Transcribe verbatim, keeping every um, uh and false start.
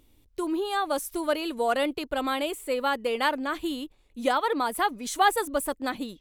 तुम्ही या वस्तूवरील वॉरंटीप्रमाणे सेवा देणार नाही यावर माझा विश्वासच बसत नाही.